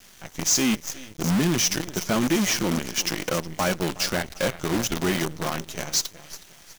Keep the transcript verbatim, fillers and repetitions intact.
Like you see, the ministry, the foundational ministry of Bible Tract Echoes, the radio broadcast,